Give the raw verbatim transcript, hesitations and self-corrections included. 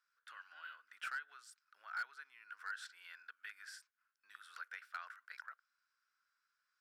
turmoil. Detroit was, when I was in university, and the biggest news was like they filed for bankruptcy.